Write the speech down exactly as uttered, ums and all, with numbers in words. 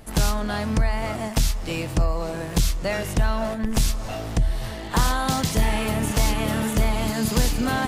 Throne I'm ready for their stones. I'll dance, dance, dance with my